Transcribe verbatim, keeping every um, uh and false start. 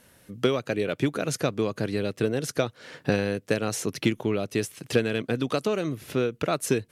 Była kariera piłkarska, była kariera trenerska. Teraz od kilku lat jest trenerem, edukatorem w pracy